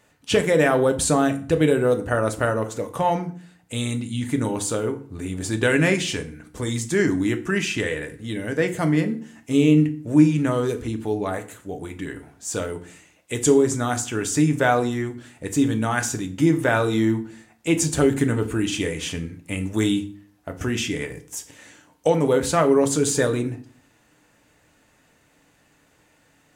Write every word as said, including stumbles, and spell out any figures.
Check out our website, w w w dot the paradise paradox dot com, and you can also leave us a donation. Please do. We appreciate it. You know, they come in and we know that people like what we do. So it's always nice to receive value. It's even nicer to give value. It's a token of appreciation, and we appreciate it. On the website, we're also selling